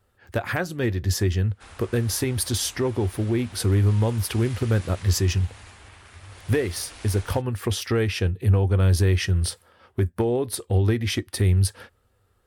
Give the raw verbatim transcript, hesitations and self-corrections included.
that has made a decision but then seems to struggle for weeks or even months to implement that decision. This is a common frustration in organisations, with boards or leadership teams